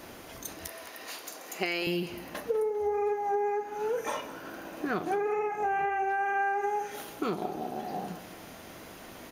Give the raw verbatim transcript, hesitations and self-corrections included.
Hey. Oh. Oh.